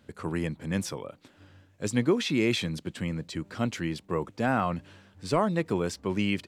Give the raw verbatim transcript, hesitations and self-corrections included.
the Korean Peninsula. As negotiations between the two countries broke down, Tsar Nicholas believed